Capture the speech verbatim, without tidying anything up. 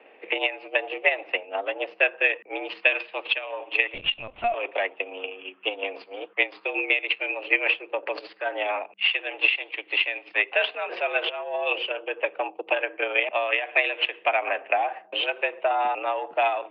pieniędzy będzie więcej, no ale niestety ministerstwo chciało udzielić no, cały kraj tymi pieniędzmi, więc tu mieliśmy możliwość tylko pozyskania siedemdziesiąt tysięcy. Też nam zależało, żeby te komputery były o jak najlepszych parametrach, żeby ta nauka